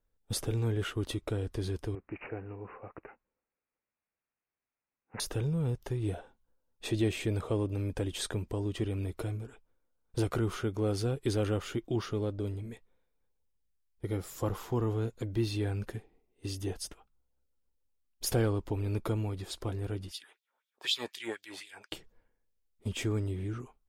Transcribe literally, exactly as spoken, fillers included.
Остальное лишь вытекает из этого печального факта. Остальное — это я, сидящий на холодном металлическом полу тюремной камеры, закрывший глаза и зажавший уши ладонями. Такая фарфоровая обезьянка из детства. Стояла, помню, на комоде в спальне родителей. Точнее, три обезьянки. Ничего не вижу,